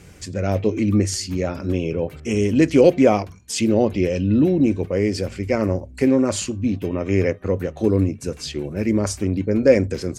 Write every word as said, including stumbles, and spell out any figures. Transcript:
considerato il messia nero. E l'Etiopia, si noti, è l'unico paese africano che non ha subito una vera e propria colonizzazione, è rimasto indipendente senza